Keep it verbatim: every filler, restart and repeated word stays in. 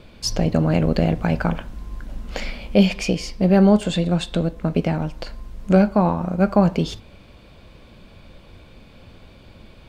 aastaid oma eluteel paigal. Ehk siis me peame otsuseid vastu võtma pidevalt. Väga, väga tihti.